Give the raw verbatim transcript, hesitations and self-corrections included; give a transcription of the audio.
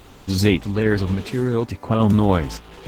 Z eight layers of material to quell noise.